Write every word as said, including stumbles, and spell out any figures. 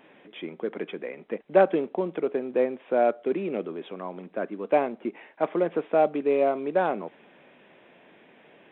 cinque precedente. Dato in controtendenza a Torino, dove sono aumentati i votanti, affluenza stabile a Milano.